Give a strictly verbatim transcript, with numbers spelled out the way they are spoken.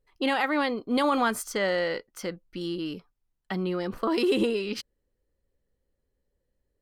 You know, everyone, no one wants to to be a new employee.